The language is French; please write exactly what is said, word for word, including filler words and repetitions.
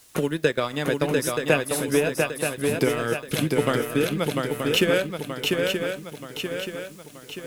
pour lui de gagner, mettons, de gagner d'un prix pour un film que